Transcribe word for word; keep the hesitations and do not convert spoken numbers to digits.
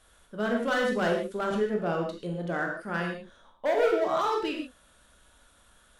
The butterfly's wife fluttered about in the dark, crying, "Oh, I'll be